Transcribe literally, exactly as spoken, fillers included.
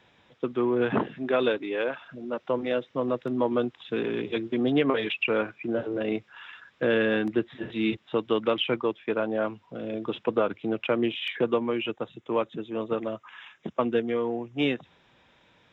to były galerie. Natomiast no, na ten moment, jak wiemy, nie ma jeszcze finalnej decyzji co do dalszego otwierania gospodarki. No, trzeba mieć świadomość, że ta sytuacja związana z pandemią nie jest